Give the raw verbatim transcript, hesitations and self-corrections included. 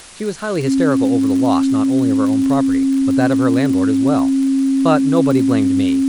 She was highly hysterical over the loss not only of her own property, but that of her landlord as well. But nobody blamed me.